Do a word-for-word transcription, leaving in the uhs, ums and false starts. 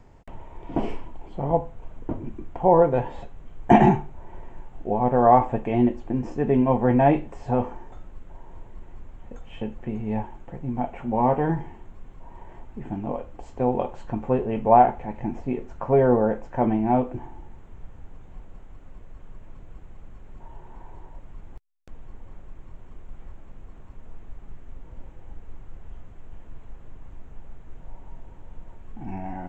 So I'll pour this water off again. It's been sitting overnight, so it should be uh, pretty much water. Even though it still looks completely black, I can see it's clear where it's coming out.